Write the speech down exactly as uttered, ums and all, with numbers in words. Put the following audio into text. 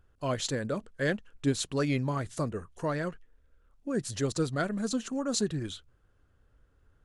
I stand up and, displaying my thunder, cry out, "It's just as Madam has assured us it is."